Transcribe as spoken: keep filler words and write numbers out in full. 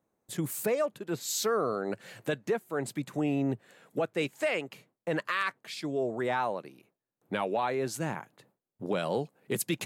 who fail to discern the difference between what they think and actual reality. Now, why is that? Well, it's because